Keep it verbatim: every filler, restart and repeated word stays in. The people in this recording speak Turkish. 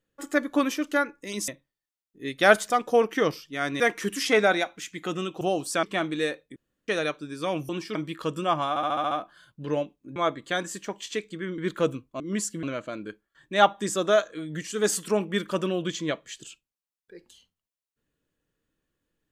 Tabii konuşurken insan e, gerçekten korkuyor. Yani kötü şeyler yapmış bir kadını wow senken bile şeyler yaptı dediği zaman konuşurken bir kadına ha brom abi kendisi çok çiçek gibi bir kadın. Mis gibi hanımefendi. Ne yaptıysa da güçlü ve strong bir kadın olduğu için yapmıştır. Peki.